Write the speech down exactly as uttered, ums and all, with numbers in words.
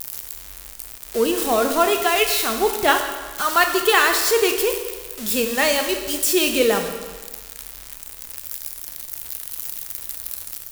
ওই হরহরে গায়ের শামুকটা আমার দিকে আসছে দেখে ঘেন্নায় আমি পিছিয়ে গেলাম।